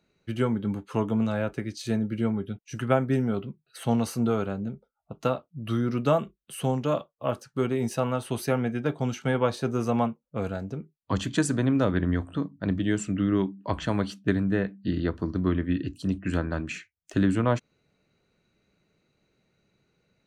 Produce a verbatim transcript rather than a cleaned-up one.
Biliyor muydun bu programın hayata geçeceğini biliyor muydun? Çünkü ben bilmiyordum. Sonrasında öğrendim. Hatta duyurudan sonra artık böyle insanlar sosyal medyada konuşmaya başladığı zaman öğrendim. Açıkçası benim de haberim yoktu. Hani biliyorsun duyuru akşam vakitlerinde e, yapıldı. Böyle bir etkinlik düzenlenmiş. Televizyonu aç